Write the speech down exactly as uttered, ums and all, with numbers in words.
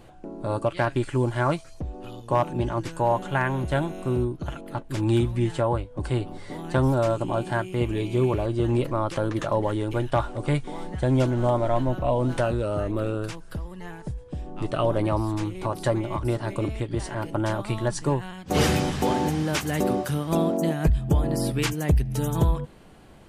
cọt cà pi khuôn hói cọt miền ông thì co khlang trắng cứ ắt mình nghi vi trôi ok chẳng cầm ơi khát pe về du lại dương nghĩa mà từ video bỏ dương bên to ok chẳng nhom nó mà đó một ôn từ mờ video đã nhom thọt tranh ở nơi thay con phiệt biết à phần nào ok let's go.